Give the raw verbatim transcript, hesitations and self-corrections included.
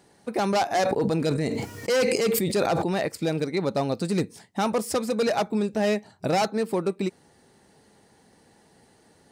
Camera app open करते हैं, एक एक फीचर आपको मैं एक्सप्लेन करके बताऊंगा। तो चलिए यहाँ पर सबसे पहले आपको मिलता है रात में फोटो क्लिक